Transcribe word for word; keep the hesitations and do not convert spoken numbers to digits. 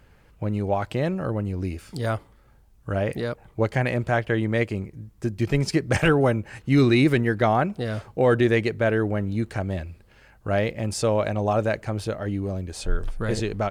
when you walk in or when you leave? Yeah. Right? Yep. What kind of impact are you making? Do, do things get better when you leave and you're gone? Yeah. Or do they get better when you come in? Right. And so, and a lot of that comes to, are you willing to serve? Right. Is it about